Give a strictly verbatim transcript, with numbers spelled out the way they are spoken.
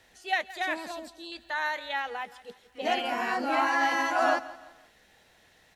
Все чашечки, тарелочки, перевернут.